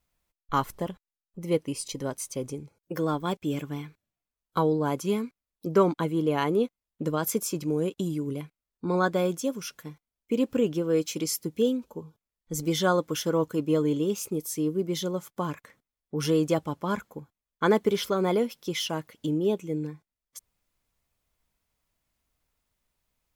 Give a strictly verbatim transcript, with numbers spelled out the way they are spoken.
Автор две тысячи двадцать один. Глава первая. Ауладия. Дом Авелиани. двадцать седьмое июля. Молодая девушка, перепрыгивая через ступеньку, сбежала по широкой белой лестнице и выбежала в парк. Уже идя по парку, она перешла на легкий шаг и медленно,